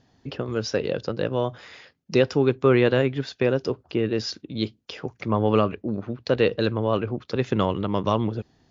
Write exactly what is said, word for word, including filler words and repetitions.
kan man väl säga, utan det var det tåget började i gruppspelet och det gick och man var väl aldrig ohotade, eller man var aldrig hotad i finalen när man vann mot